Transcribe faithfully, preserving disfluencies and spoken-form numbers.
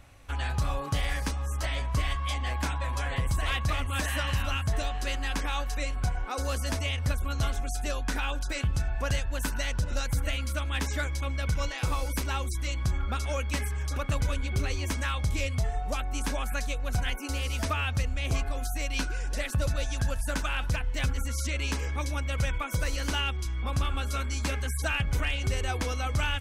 Gonna go there, stay dead in the coffin where it's safe. I found myself locked up in a coffin. I wasn't dead cause my lungs were still coughing, but it was lead blood stains on my shirt from the bullet holes loused in my organs. But the one you play is now kin. Rock these walls like it was nineteen eighty-five in Mexico City. There's no way you would survive. Goddamn, this is shitty. I wonder if I'll stay alive. My mama's on the other side praying that I will arrive.